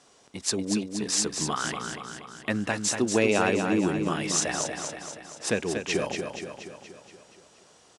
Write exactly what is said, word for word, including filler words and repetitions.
It's a weakness of mine, and that's the way I ruin myself, said old Joe.